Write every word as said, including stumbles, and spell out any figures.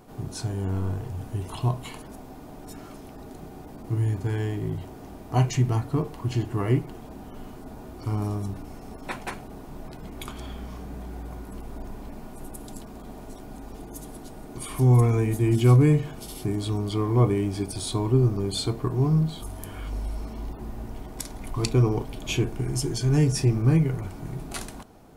It's a, uh, a clock with a battery backup, which is great. Um, four L E D jobby. These ones are a lot easier to solder than those separate ones. I don't know what the chip is. It's an eighteen mega, I think.